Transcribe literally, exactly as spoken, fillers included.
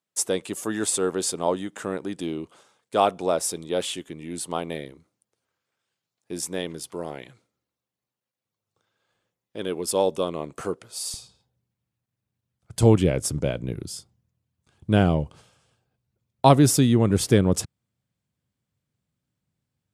Thank you for your service and all you currently do. God bless, and yes, you can use my name. His name is Brian. And it was all done on purpose. I told you I had some bad news. Now, obviously you understand what's